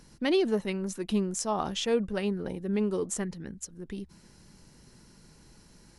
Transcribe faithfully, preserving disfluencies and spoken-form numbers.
Many of the things the king saw showed plainly the mingled sentiments of the people.